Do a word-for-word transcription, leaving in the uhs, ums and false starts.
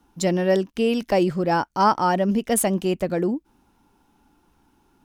general kale ಕೈಹುರ ಆ ಆರಂಭಿಕ ಸಂಕೇತಗಳು